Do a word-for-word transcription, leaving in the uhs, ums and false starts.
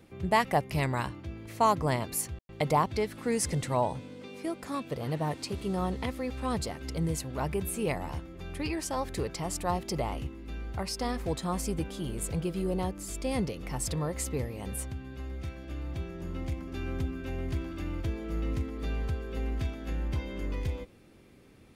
backup camera, fog lamps, adaptive cruise control. Feel confident about taking on every project in this rugged Sierra. Treat yourself to a test drive today. Our staff will toss you the keys and give you an outstanding customer experience.